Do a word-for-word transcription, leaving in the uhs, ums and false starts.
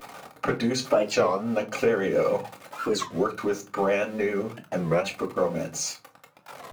Produced by John Naclerio, who has worked with Brand New and Matchbook Romance.